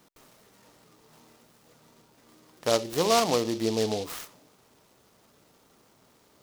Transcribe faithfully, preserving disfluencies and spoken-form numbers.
как дела мой любимый муж?